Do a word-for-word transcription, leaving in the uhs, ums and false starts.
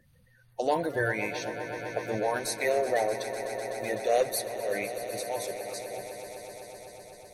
A longer variation of the Warren scale route via Dubs Quarry is also possible.